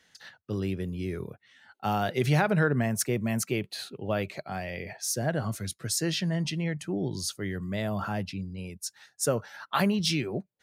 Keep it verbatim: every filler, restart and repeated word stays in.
believe in you. Uh, if you haven't heard of Manscaped, Manscaped, like I said, offers precision engineered tools for your male hygiene needs. So I need you